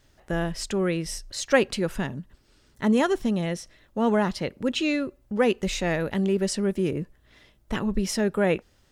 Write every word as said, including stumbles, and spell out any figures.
the stories straight to your phone. And the other thing is, while we're at it, would you rate the show and leave us a review? That would be so great.